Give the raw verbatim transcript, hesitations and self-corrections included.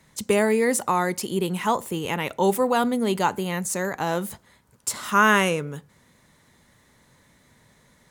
barriers are to eating healthy? And I overwhelmingly got the answer of time.